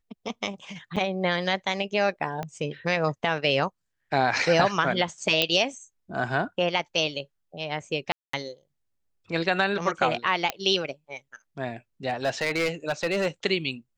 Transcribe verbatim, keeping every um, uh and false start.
Ay, no, no tan equivocado. Sí, me gusta, veo. Ah, Veo más bueno, las series ajá. que la tele. Eh, así el canal, El canal ¿cómo por se dice? cable. Ah, la- libre. Eh, Eh, ya, las series, las series de streaming.